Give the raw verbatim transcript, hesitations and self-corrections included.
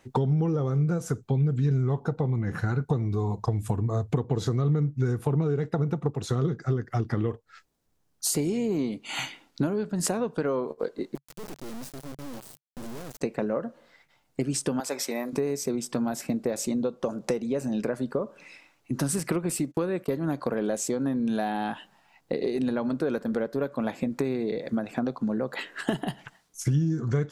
cómo la banda se pone bien loca para manejar cuando conforma proporcionalmente, de forma directamente proporcional al, al calor. Sí, no lo había pensado, pero este calor he visto más accidentes, he visto más gente haciendo tonterías en el tráfico. Entonces creo que sí puede que haya una correlación en la en el aumento de la temperatura con la gente manejando como loca. Sí, de hecho